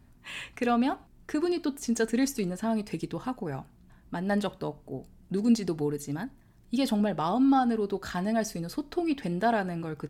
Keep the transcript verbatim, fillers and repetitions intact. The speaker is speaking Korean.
그러면 그분이 또 진짜 들을 수 있는 상황이 되기도 하고요. 만난 적도 없고 누군지도 모르지만 이게 정말 마음만으로도 가능할 수 있는 소통이 된다라는 걸 그